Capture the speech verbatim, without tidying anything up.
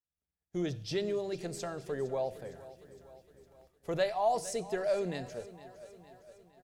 who is genuinely concerned for your welfare. For they all seek their own interest,